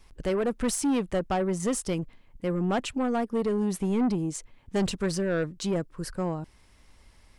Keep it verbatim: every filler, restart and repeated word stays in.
but they would have perceived that by resisting, they were much more likely to lose the Indies than to preserve Guipúzcoa.